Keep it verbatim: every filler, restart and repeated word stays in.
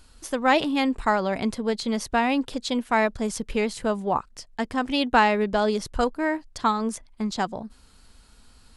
The right-hand parlor into which an aspiring kitchen fireplace appears to have walked, accompanied by a rebellious poker, tongs, and shovel.